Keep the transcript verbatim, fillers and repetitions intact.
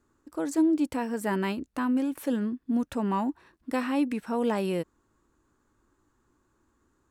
शंकरजों दिथाहोजानाय तामिल फिल्म मुथमआव गाहाय बिफाव लायो।